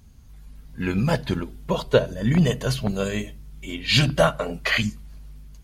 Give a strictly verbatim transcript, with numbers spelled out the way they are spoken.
Le matelot porta la lunette à son œil et jeta un cri.